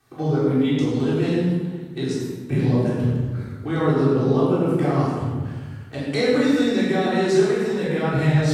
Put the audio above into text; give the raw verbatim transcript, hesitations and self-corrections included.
that we need to live in is beloved. We are the beloved of God. And everything that God is, everything that God has,